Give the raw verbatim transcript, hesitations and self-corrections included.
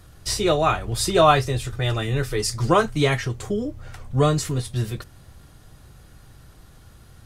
C L I. Well, C L I stands for Command Line Interface. Grunt, the actual tool, runs from a specific